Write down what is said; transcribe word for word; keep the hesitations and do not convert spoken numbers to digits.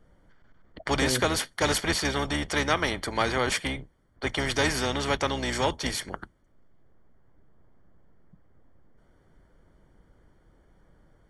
Por isso que elas, Entendi. que elas precisam de treinamento, mas eu acho que daqui uns dez anos vai estar num nível altíssimo.